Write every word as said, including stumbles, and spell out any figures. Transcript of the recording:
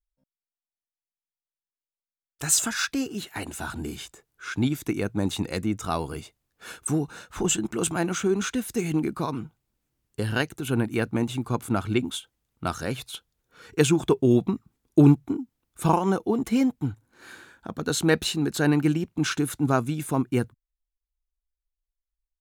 »Das verstehe ich einfach nicht«, schniefte Erdmännchen Eddy traurig. »Wo, wo sind bloß meine schönen Stifte hingekommen?« Er reckte seinen Erdmännchenkopf nach links, nach rechts. Er suchte oben, unten, vorne und hinten. Aber das Mäppchen mit seinen geliebten Stiften war wie vom Erd...